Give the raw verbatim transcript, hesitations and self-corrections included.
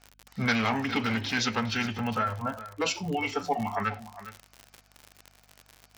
Nell'ambito delle chiese evangeliche moderne, la scomunica è formale.